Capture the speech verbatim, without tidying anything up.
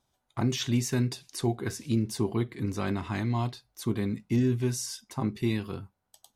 Anschließend zog es ihn zurück in seine Heimat zu den Ilves Tampere.